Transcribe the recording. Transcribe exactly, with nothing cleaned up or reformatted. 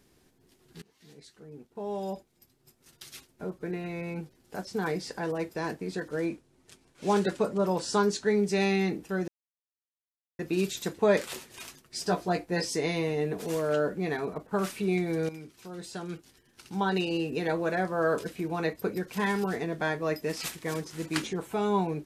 Nice green pull opening. That's nice. I like that. These are great. One to put little sunscreens in through the beach, to put stuff like this in, or, you know, a perfume, throw some money, you know, whatever. If you want to put your camera in a bag like this, if you're going to the beach, your phone,